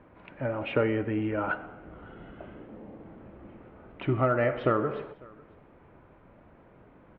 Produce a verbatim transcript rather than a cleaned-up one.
And I'll show you the uh, two hundred amp service.